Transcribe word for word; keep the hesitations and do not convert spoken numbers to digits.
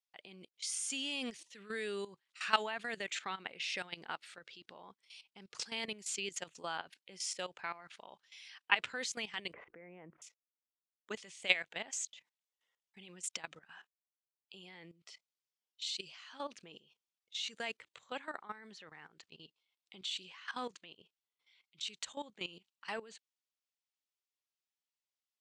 and seeing through however the trauma is showing up for people and planting seeds of love is so powerful. I personally had an experience with a therapist. Her name was Deborah, and she held me. She like put her arms around me and she held me and she told me I was